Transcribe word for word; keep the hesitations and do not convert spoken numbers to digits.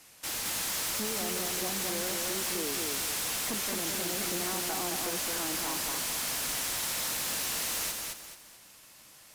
P N S one zero three two. Confirm information alpha on first contact.